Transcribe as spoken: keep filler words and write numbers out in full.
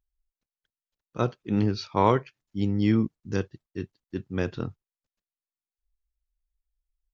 But in his heart he knew that it did matter.